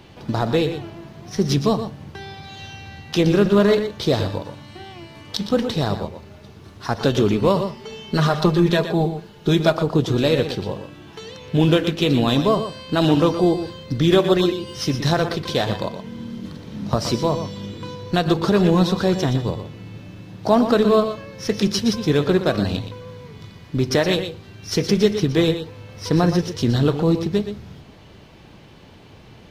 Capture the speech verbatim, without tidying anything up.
ଭାବେ ସେ ଯିବ। କେନ୍ଦ୍ର ଦ୍ୱାରେ ଠିଆ ହେବ। କିପରି ଠିଆ ହେବ? ହାତ ଯୋଡ଼ିବ ନା ହାତ ଦୁଇଟାକୁ ଦୁଇ ପାଖକୁ ଝୁଲାଇ ରଖିବ? ମୁଣ୍ଡ ଟିକେ ନୁଆଇବ ନା ମୁଣ୍ଡକୁ ବୀର ପରି ସିଧା ରଖି ଠିଆ ହେବ? ହସିବ ନା ଦୁଃଖରେ ମୁହଁ ଶୁଖାଇ ଚାହିଁବ? କ'ଣ କରିବ ସେ କିଛି ବି ସ୍ଥିର କରିପାରେ ନାହିଁ। ବିଚାରେ ସେଠି ଯେ ଥିବେ ସେମାନେ ଯଦି ଚିହ୍ନା ଲୋକ ହୋଇଥିବେ।